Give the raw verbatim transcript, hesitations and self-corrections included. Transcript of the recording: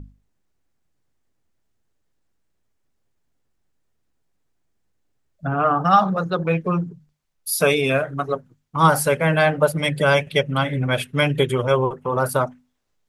हाँ हाँ, मतलब बिल्कुल सही है। मतलब हाँ, सेकंड हैंड बस में क्या है कि अपना इन्वेस्टमेंट जो है वो थोड़ा सा